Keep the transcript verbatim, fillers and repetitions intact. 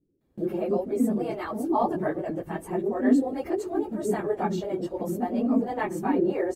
U K will recently announced all Department of Defense headquarters will make a twenty percent reduction in total spending over the next five years